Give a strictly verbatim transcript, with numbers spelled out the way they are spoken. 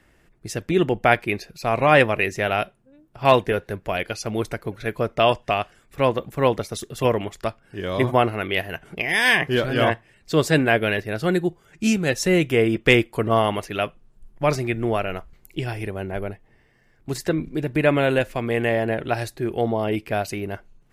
missä Bilbo Baggins saa raivarin siellä haltijoiden paikassa. Muistatko, kun se koittaa ottaa Froltasta sormusta niin vanhana miehenä. Jo, jo. Se on sen näköinen siinä. Se on niinku ihme C G I-peikko naama sillä, varsinkin nuorena. Ihan hirveän näköinen. Mutta sitten mitä pidemmälle leffa menee ja ne lähestyy omaa ikää siinä,